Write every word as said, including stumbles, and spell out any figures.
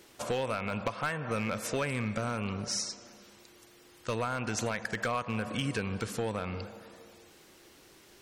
for them, and behind them a flame burns. The land is like the Garden of Eden before them.